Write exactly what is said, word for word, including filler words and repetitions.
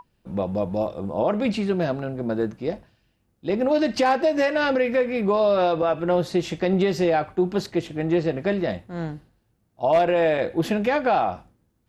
और भी चीज़ों में हमने उनकी मदद किया। लेकिन वो तो चाहते थे ना अमेरिका की गो अपना उससे शिकंजे से, ऑक्टोपस के शिकंजे से निकल जाएं। और उसने क्या कहा,